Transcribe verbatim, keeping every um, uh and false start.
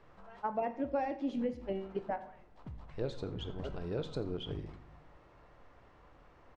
Chyba tylko jakieś wyspy i tak. Jeszcze wyżej, można jeszcze wyżej.